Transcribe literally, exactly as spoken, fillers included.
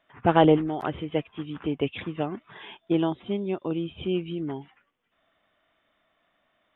Parallèlement à ses activités d'écrivain, il enseigne au lycée Vimont.